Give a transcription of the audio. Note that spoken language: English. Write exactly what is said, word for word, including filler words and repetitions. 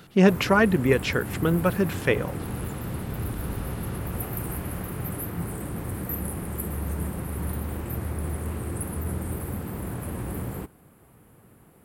He had tried to be a churchman, but had failed.